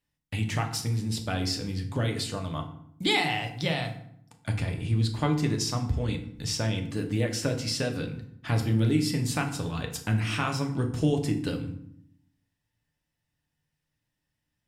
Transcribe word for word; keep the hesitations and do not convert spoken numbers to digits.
He tracks things in space and he's a great astronomer. Yeah, yeah. Okay, he was quoted at some point as saying that the X thirty-seven has been releasing satellites and hasn't reported them.